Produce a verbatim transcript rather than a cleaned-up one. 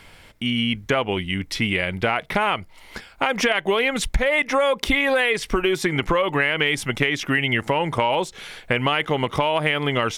E W T N dot com. I'm Jack Williams. Pedro Quiles producing the program. Ace McKay screening your phone calls. And Michael McCall handling our